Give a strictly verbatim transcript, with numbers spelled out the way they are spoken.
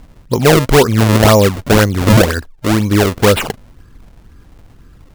But more important than the knowledge that Graham desired, was the other question.